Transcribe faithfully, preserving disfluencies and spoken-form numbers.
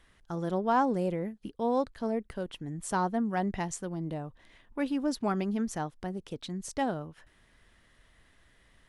A little while later, the old colored coachman saw them run past the window, where he was warming himself by the kitchen stove.